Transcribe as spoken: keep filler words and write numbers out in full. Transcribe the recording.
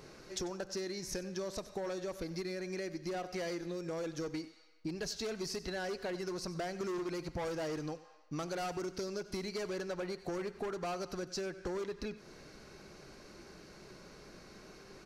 Choondacherry saint Joseph college of എഞ്ചിനീയറിംഗിലെ വിദ്യാർത്ഥിയായിരുന്നു Noel Joby. Industrial വിസിറ്റിനായി കഴിഞ്ഞ ദിവസം ബാംഗ്ലൂരുവിലേക്ക് പോയതായിരുന്നു. മംഗലാപുരത്ത് നിന്ന് തിരികെ വരുന്ന വഴി കോഴിക്കോട് ഭാഗത്ത് വെച്ച് ടോയ്ലറ്റിൽ